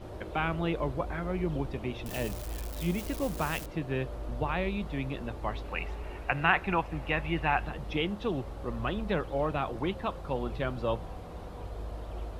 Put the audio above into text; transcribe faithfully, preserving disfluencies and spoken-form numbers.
your family, or whatever your motivation is. So you need to go back to the why are you doing it in the first place? And that can often give you that, that gentle reminder or that wake-up call in terms of,